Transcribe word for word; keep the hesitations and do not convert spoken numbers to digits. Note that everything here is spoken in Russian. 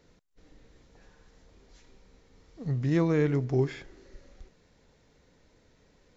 белая любовь